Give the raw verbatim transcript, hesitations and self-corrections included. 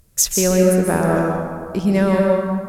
feelings about, you know,